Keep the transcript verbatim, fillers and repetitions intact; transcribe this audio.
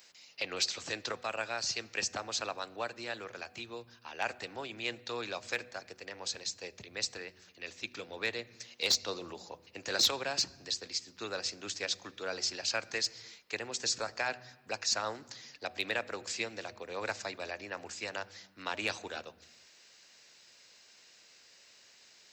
En nuestro Centro Párraga siempre estamos a la vanguardia en lo relativo al arte en movimiento y la oferta que tenemos en este trimestre en el ciclo Movere es todo un lujo. Entre las obras, desde el Instituto de las Industrias Culturales y las Artes, queremos destacar Black Sound, la primera producción de la coreógrafa y bailarina murciana María Jurado.